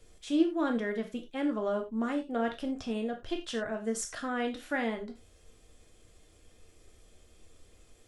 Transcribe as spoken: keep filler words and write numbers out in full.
She wondered if the envelope might not contain a picture of this kind friend.